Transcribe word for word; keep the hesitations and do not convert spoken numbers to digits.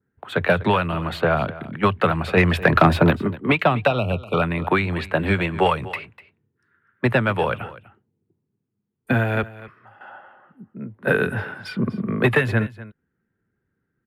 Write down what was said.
kun sä käyt luennoimassa ja juttelemassa ihmisten kanssa, niin mikä on tällä hetkellä niin kuin ihmisten hyvinvointi? Miten me voidaan? Öö, öö, miten sen